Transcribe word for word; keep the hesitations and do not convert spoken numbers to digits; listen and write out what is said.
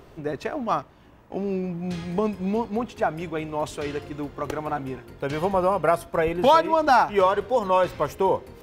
Dete é uma, um, um monte de amigo aí nosso aí daqui do programa Na Mira. Também vou mandar um abraço para eles. Pode aí, mandar. E ore por nós, pastor.